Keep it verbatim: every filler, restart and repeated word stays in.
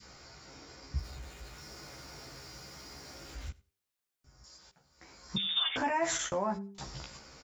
Хорошо.